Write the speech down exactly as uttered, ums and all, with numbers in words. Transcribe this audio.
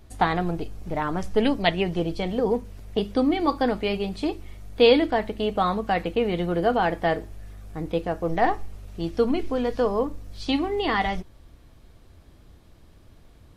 స్థానం ఉంది. గ్రామస్తులు మరియు గిరిజనులు ఈ తుమ్మి మొక్కను ఉపయోగించి తేలు కాటుకి, పాము కాటుకి విరుగుడుగా వాడతారు. అంతేకాకుండా ఈ తుమ్మి పూలతో శివుణ్ణి ఆరాధి